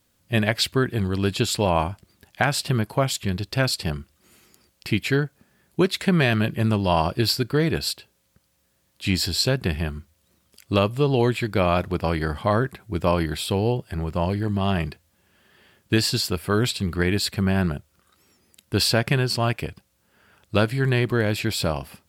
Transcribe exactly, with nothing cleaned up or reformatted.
an expert in religious law, asked him a question to test him. "Teacher, which commandment in the law is the greatest?" Jesus said to him, "Love the Lord your God with all your heart, with all your soul, and with all your mind. This is the first and greatest commandment. The second is like it. Love your neighbor as yourself.